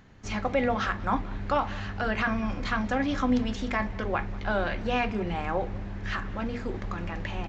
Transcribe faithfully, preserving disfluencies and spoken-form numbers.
แชร์ก็เป็นโลหะเนาะก็เออทางทางเจ้าหน้าที่เขามีวิธีการตรวจเออแยกอยู่แล้วค่ะว่านี่คืออุปกรณ์การแพทย์